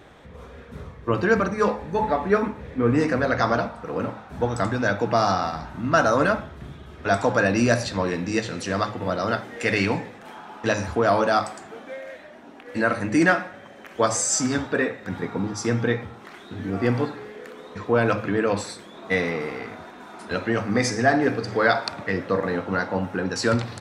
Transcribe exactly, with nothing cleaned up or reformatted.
Por lo anterior partido, Boca campeón. Me olvidé de cambiar la cámara, pero bueno, Boca campeón de la Copa Maradona. La Copa de la Liga se llama hoy en día, ya no se llama más Copa Maradona, creo. La que se juega ahora en Argentina. Juega siempre, entre comillas siempre, en los últimos tiempos. Se juega en los primeros, eh, en los primeros meses del año y después se juega el torneo, como una complementación